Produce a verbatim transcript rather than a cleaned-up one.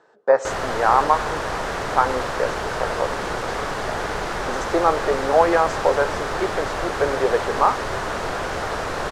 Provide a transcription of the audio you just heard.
besten Jahr machen, fange ich besten Verkäufe. Dieses Thema mit den Neujahrsvorsätzen, ich finde es gut, wenn du dir welche machst.